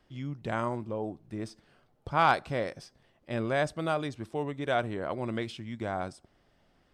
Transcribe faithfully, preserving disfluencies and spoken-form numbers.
you download this podcast. And last but not least, before we get out of here, I want to make sure you guys